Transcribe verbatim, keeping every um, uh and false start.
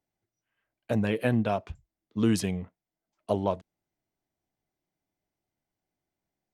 and they end up losing a lot.